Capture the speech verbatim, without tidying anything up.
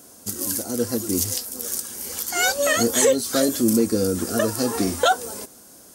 The other headpiece. I, I was trying to make uh, the other headpiece.